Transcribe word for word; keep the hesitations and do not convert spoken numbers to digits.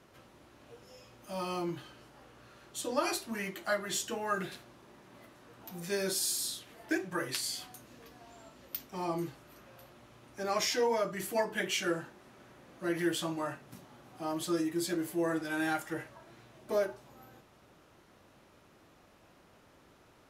Um, so last week I restored this bit brace, um, and I'll show a before picture right here somewhere, um, so that you can see it before and then after. But